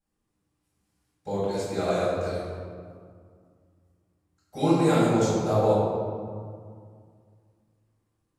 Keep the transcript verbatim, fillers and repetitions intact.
Podcastia ajattelin. Kunnianhimoiset tavoitteet.